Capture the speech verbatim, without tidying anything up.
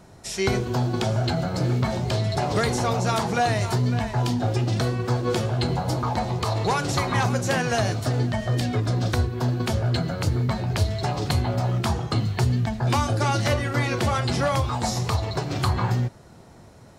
Feel great songs I play. One thing me have to tell them. Man called Eddie Real on drums.